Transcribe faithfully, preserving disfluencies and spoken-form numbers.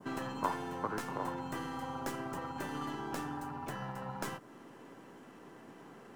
あ、あれか。